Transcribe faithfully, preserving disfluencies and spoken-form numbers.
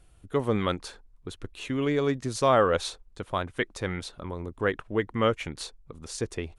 The government was peculiarly desirous to find victims among the great Whig merchants of the city.